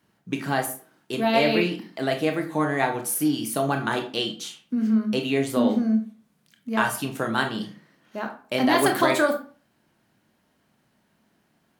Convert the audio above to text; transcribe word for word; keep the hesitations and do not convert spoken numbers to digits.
Because in right. every, like every corner I would see someone my age, mm-hmm. eight years old, mm-hmm. yeah. asking for money. Yeah. And, and that that's a cultural... Break...